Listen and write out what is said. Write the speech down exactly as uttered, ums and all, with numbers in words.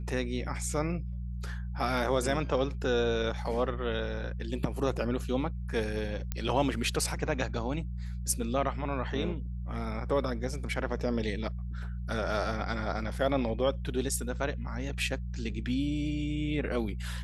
إنتاجي أحسن. ه- هو زي ما انت قلت، آه، حوار آه، اللي انت المفروض هتعمله في يومك، آه، اللي هو مش مش تصحى كده جهجهوني بسم الله الرحمن مم. الرحيم، آه، هتقعد على الجهاز انت مش عارف هتعمل ايه. لا، آه، آه، آه، انا انا فعلا موضوع التو دو ليست ده فارق معايا بشكل كبير قوي.